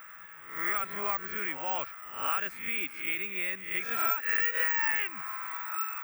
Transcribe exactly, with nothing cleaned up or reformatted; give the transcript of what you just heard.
Three on two opportunity. Walsh, a lot of speed, skating in, takes a shot, and in!